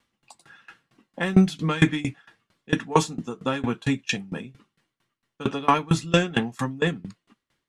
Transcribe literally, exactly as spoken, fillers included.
And maybe it wasn't that they were teaching me, but that I was learning from them.